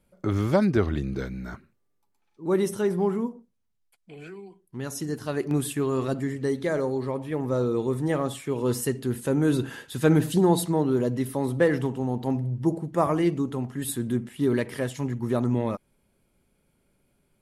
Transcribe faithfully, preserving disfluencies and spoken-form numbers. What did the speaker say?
Van der Linden. Wally Strikes, bonjour. Bonjour. Merci d'être avec nous sur Radio Judaïka. Alors aujourd'hui, on va revenir sur cette fameuse, ce fameux financement de la défense belge dont on entend beaucoup parler, d'autant plus depuis la création du gouvernement